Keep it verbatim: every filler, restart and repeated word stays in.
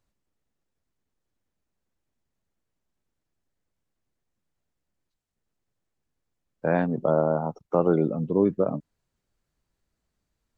فاهم؟ يبقى هتضطر للاندرويد بقى.